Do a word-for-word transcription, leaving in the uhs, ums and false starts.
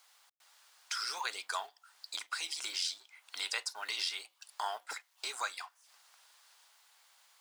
Toujours élégant, il privilégie les vêtements légers, amples et voyants.